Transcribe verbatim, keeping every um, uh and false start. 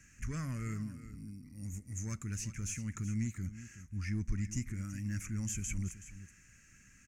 Toi, euh, on, on voit que la situation économique ou géopolitique a une influence sur notre